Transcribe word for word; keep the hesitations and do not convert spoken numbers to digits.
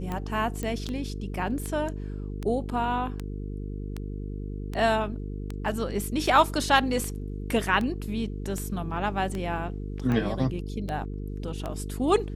Der hat tatsächlich die ganze Oper, äh, also ist nicht aufgestanden, ist gerannt, wie das normalerweise ja dreijährige ja. Kinder durchaus tun.